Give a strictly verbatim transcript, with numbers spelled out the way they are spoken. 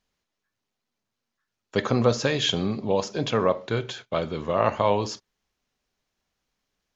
The conversation was interrupted by the warehouse